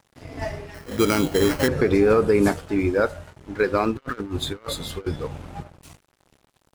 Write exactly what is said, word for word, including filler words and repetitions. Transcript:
Durante este período de inactividad, Redondo renunció a su sueldo.